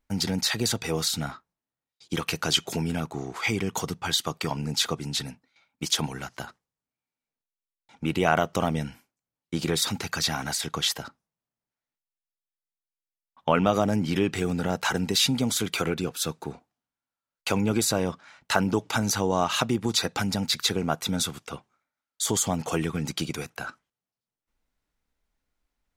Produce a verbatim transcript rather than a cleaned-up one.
한지는 책에서 배웠으나 이렇게까지 고민하고 회의를 거듭할 수밖에 없는 직업인지는 미처 몰랐다. 미리 알았더라면 이 길을 선택하지 않았을 것이다. 얼마간은 일을 배우느라 다른 데 신경 쓸 겨를이 없었고 경력이 쌓여 단독 판사와 합의부 재판장 직책을 맡으면서부터 소소한 권력을 느끼기도 했다.